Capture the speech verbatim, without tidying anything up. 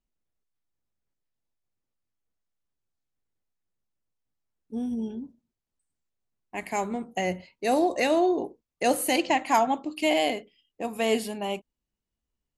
Uhum. A calma, é. Eu, eu, eu sei que acalma porque eu vejo, né?